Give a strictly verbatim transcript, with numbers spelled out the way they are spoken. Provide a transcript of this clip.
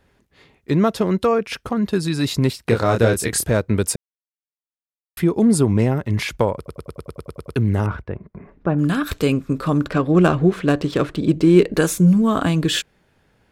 In Mathe und Deutsch konnte sie sich nicht gerade als Experten bezeichnen. Für umso mehr in Sport, im Nachdenken. Beim Nachdenken kommt Carola Hoflattich auf die Idee, dass nur ein Gest-